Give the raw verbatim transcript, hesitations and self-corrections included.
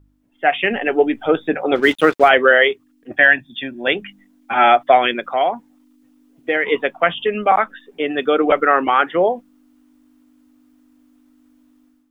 session, and it will be posted on the Resource Library and Fair Institute link uh, following the call. There is a question box in the GoToWebinar module